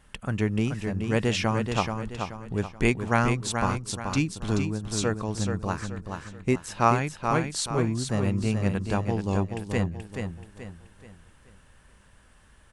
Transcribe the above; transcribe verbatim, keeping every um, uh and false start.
underneath, underneath and reddish on top, on top, with big with round big spots of deep blue and circles in black. Its hide quite smooth and ending in a double-lobed fin.